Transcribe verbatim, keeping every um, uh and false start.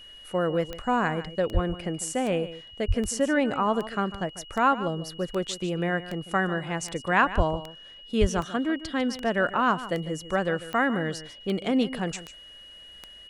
For with pride that one can say that considering all the complex problems with which the American farmer has to grapple, he is a hundred times better off than his brother farmers in any country.